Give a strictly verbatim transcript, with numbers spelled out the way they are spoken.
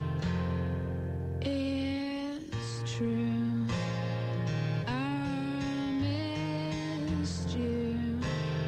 It's true.